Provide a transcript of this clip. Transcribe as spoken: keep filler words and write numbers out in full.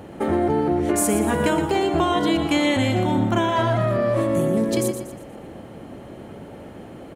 Será que alguém pode querer comprar?